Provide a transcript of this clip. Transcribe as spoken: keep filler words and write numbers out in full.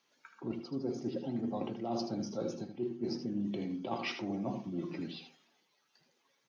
Durch zusätzlich eingebaute Glasfenster ist der Blick bis in den Dachstuhl noch möglich.